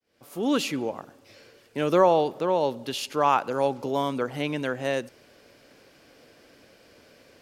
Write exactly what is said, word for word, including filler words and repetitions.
how foolish you are. You know, they're all they're all distraught. They're all glum. They're hanging their heads.